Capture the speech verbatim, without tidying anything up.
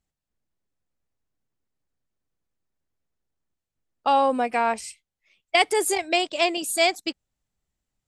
Oh my gosh. That doesn't make any sense